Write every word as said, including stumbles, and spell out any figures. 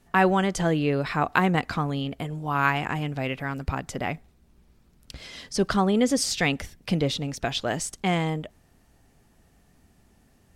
I want to tell you how I met Colleen and why I invited her on the pod today. So Colleen is a strength conditioning specialist, and